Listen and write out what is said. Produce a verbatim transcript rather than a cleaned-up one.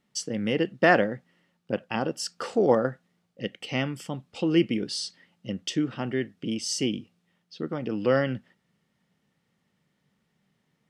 They made it better, but at its core, it came from Polybius in two hundred B C. So we're going to learn